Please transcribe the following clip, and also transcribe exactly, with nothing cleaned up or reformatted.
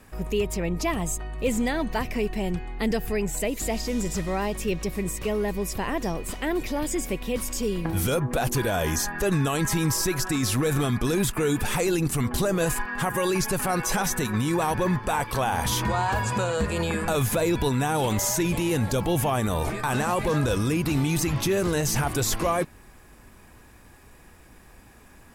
Theatre and Jazz is now back open and offering safe sessions at a variety of different skill levels for adults and classes for kids too. The Better Days, the nineteen sixties rhythm and blues group hailing from Plymouth, have released a fantastic new album, Backlash. What's bugging you? Available now on C D and double vinyl. An album that leading music journalists have described